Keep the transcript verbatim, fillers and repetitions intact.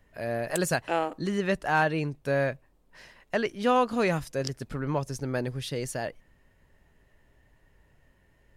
Eh, eller så här, ja. livet är inte... Eller jag har ju haft det lite problematiskt när människor säger så här: